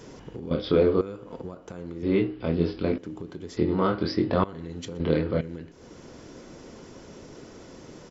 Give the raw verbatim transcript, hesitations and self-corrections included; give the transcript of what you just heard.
whatsoever or what time is it. I just like to go to the cinema to sit down and enjoy the environment.